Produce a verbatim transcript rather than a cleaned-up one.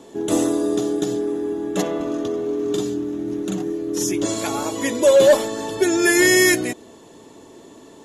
Sikapin mo, pilitin